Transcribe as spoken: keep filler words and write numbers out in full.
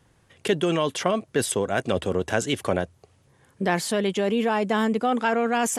که دونالد ترامپ به سرعت ناتو را تضعیف کند. در سال جاری رای دهندگان قرار است